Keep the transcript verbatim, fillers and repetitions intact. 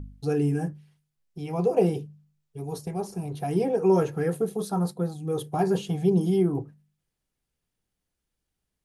ali, né? E eu adorei. Eu gostei bastante. Aí, lógico, aí eu fui fuçar nas coisas dos meus pais, achei vinil,